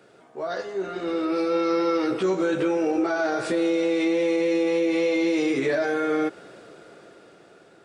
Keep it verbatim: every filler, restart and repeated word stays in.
وإن تبدوا ما في